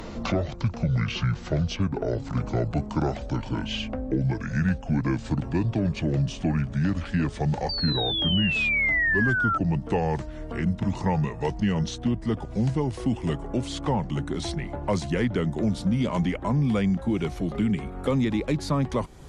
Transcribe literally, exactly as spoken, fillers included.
Klagtekommissie van Suid-Afrika bekragtig is. Onder hierdie kode verbind ons ons tot die weergee van akkurate nuus, billike kommentaar en programme wat nie aanstootlik, onwelvoeglik of skadelik is nie. As jy dink ons nie aan die aanlyn kode voldoen nie, kan jy die uitsaai klag